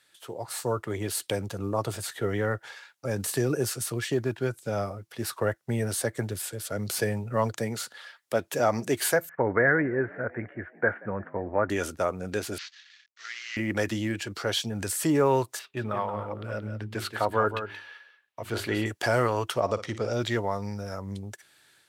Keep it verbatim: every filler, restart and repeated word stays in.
to Oxford, where he has spent a lot of his career and still is associated with. Uh, please correct me in a second if, if I'm saying wrong things. But um, except for where he is, I think he's best known for what he has done. And this is really made a huge impression in the field, you know, and discovered, obviously, parallel to other people, L G R one, um,